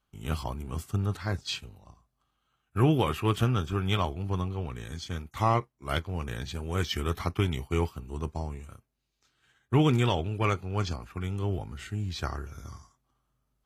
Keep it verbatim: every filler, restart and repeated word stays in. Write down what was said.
也好，你们分得太清了。如果说真的就是你老公不能跟我连线，他来跟我连线，我也觉得他对你会有很多的抱怨。如果你老公过来跟我讲说，林哥，我们是一家人啊，